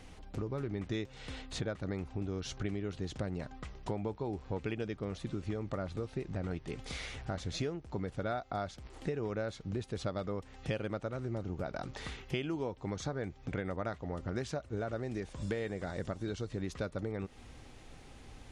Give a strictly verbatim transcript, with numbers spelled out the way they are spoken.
Probablemente será tamén un dos primeiros de España. Convocou o Pleno de Constitución para as doce da noite. A sesión comezará ás cero horas deste sábado e rematará de madrugada. En Lugo, como saben, renovará como alcaldesa Lara Méndez. B N G e Partido Socialista tamén anunciaron